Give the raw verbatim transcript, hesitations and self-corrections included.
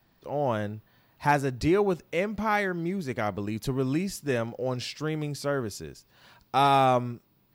on has a deal with Empire Music, I believe, to release them on streaming services. Um,